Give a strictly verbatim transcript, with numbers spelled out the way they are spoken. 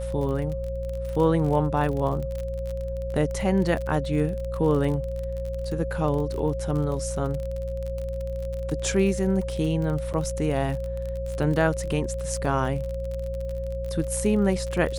falling, falling one by one, their tender adieu calling to the cold autumnal sun. The trees in the keen and frosty air stand out against the sky. 'Twould seem they stretch